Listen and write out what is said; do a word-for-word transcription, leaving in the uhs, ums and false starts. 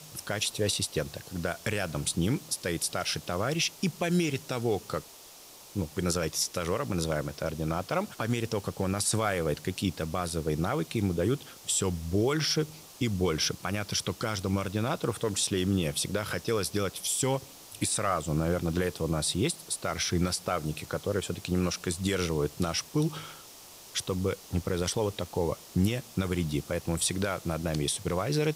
в качестве ассистента, когда рядом с ним стоит старший товарищ, и по мере того, как, ну, вы называете стажером, мы называем это ординатором, по мере того, как он осваивает какие-то базовые навыки, ему дают все больше и больше. Понятно, что каждому ординатору, в том числе и мне, всегда хотелось сделать все и сразу. Наверное, для этого у нас есть старшие наставники, которые все-таки немножко сдерживают наш пыл, чтобы не произошло вот такого. Не навреди. Поэтому всегда над нами есть супервайзеры,